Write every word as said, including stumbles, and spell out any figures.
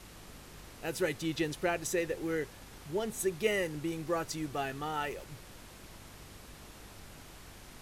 That's right, D-Gens. Proud to say that we're once again being brought to you by my